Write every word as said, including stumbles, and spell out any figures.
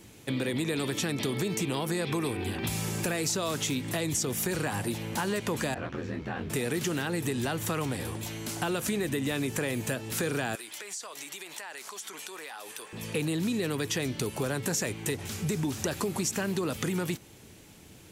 millenovecentoventinove a Bologna. Tra i soci Enzo Ferrari, all'epoca rappresentante regionale dell'Alfa Romeo. Alla fine degli anni trenta Ferrari pensò di diventare costruttore auto e nel millenovecentoquarantasette debutta conquistando la prima vittoria.